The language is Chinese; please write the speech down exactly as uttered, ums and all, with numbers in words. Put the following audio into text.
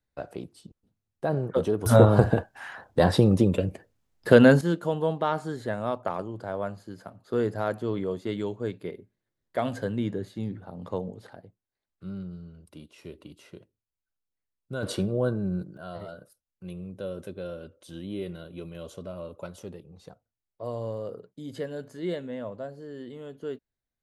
的飞机，但我觉得不错，嗯、良性竞争。可能是空中巴士想要打入台湾市场，所以他就有些优惠给刚成立的星宇航空，我猜。嗯，的确的确。那请问，呃，您的这个职业呢，有没有受到关税的影响？呃，以前的职业没有，但是因为最